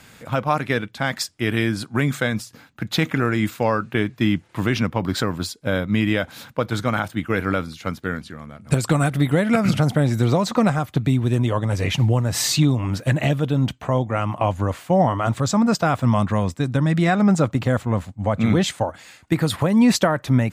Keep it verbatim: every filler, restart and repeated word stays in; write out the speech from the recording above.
Hypothecated tax, it is ring-fenced particularly for the, the provision of public service uh, media, but there's going to have to be greater levels of transparency around that now. There's going to have to be greater levels of transparency. There's also going to have to be within the organisation, one assumes, an evident programme of reform. And for some of the staff in Montrose, th- there may be elements of be careful of what you mm. wish for. Because when you start to make